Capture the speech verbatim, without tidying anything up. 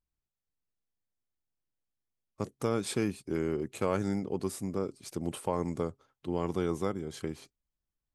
Hatta şey e, kahinin odasında işte mutfağında duvarda yazar ya şey